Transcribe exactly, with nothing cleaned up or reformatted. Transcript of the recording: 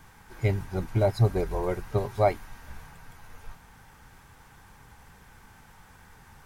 en reemplazo de Roberto Ray.